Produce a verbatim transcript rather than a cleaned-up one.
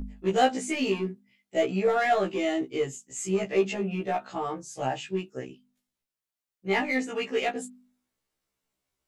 We'd love to see you. That U R L again is cfhou dot com slash weekly. Now here's the weekly episode.